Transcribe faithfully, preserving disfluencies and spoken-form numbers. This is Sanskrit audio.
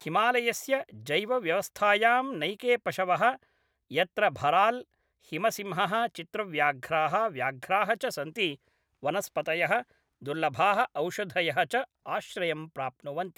हिमालयस्य जैवव्यवस्थायां नैके पशवः, यत्र भराल्, हिमसिंहः, चित्रव्याघ्राः, व्याघ्राः च सन्ति, वनस्पतयः, दुर्लभाः औषधयः च आश्रयं प्राप्नुवन्ति।